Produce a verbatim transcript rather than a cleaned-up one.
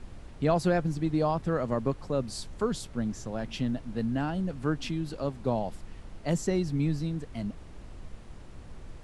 He also happens to be the author of our book club's first spring selection, The Nine Virtues of Golf, Essays, Musings, and